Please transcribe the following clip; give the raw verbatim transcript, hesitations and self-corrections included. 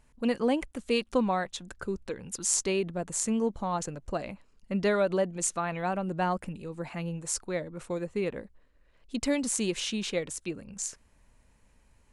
When at length the fateful march of the Cothurns was stayed by the single pause in the play, and Derod led Miss Viner out on the balcony overhanging the square before the theatre, he turned to see if she shared his feelings.